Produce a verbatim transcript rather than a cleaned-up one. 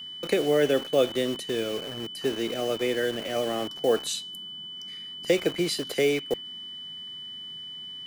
Look at where they're plugged into, into the elevator and the aileron ports. Take a piece of tape